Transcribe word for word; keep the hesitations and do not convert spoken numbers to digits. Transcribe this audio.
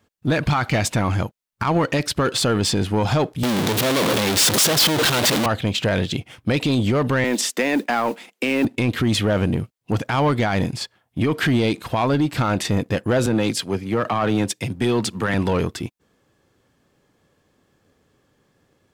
Let Podcast Town help. Our expert services will help you develop a successful content marketing strategy, making your brand stand out and increase revenue. With our guidance, you'll create quality content that resonates with your audience and builds brand loyalty.